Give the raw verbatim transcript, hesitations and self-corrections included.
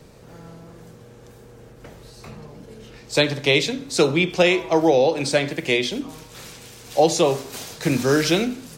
Sanctification. So we play a role in sanctification. Also, conversion